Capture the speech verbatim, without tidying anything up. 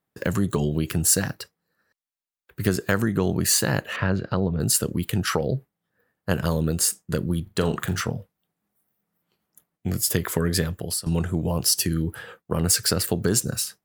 every goal we can set. Because every goal we set has elements that we control and elements that we don't control. Let's take, for example, someone who wants to run a successful business.